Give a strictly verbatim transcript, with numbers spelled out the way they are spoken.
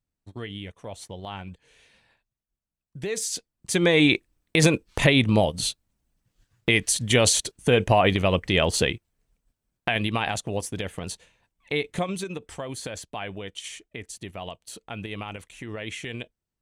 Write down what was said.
free across the land. This, to me, isn't paid mods. It's just third-party developed D L C. And you might ask, well, what's the difference? It comes in the process by which it's developed and the amount of curation